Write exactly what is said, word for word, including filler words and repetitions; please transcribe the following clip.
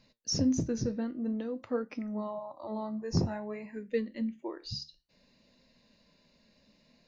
Since this event, the no parking law along this highway have been enforced.